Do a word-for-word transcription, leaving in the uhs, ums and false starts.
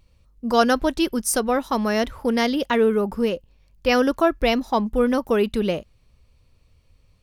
গণপতি উৎসৱৰ সময়ত সোণালী আৰু ৰঘুৱে তেওঁলোকৰ প্ৰেম সম্পূৰ্ণ কৰি তোলে।